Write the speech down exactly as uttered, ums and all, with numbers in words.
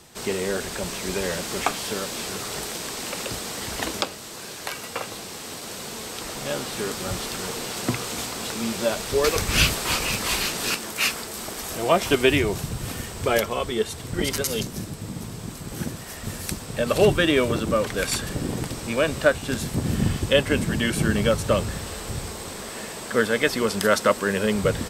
get air to come through there and push the syrup through. And the syrup runs through. Just leave that for them. I watched a video by a hobbyist recently, and the whole video was about this. He went and touched his entrance reducer and he got stung. Of course, I guess he wasn't dressed up or anything, but